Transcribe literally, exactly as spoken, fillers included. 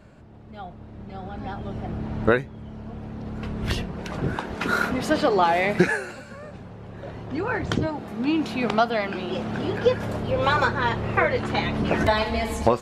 No, no, I'm not looking. Ready? You're such a liar. You are so mean to your mother and me. You get your mama a heart attack here. I missed.